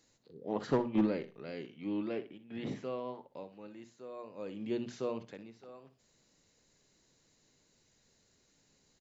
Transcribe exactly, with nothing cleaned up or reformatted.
what song you like like you like English song or Malay song or Indian song Chinese song